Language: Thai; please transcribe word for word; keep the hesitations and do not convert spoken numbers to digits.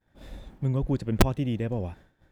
มึงว่ากูจะเป็นพ่อที่ดีได้ป่าววะ